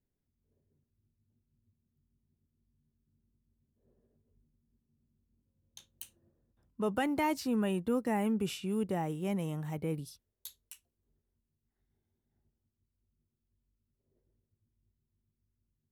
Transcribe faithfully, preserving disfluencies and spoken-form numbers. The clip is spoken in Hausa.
Babban daji mai dogayen bishiyu da yanayin hadari.